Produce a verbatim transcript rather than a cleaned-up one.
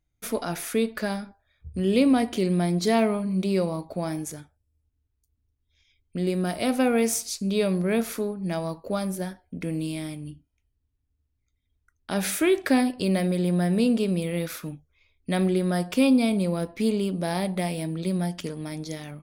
Afrika, mlima Kilimanjaro ndio wa kwanza. Mlima Everest ndio mrefu na wa kwanza duniani. Afrika ina milima mingi mirefu na mlima Kenya ni wa pili baada ya mlima Kilimanjaro.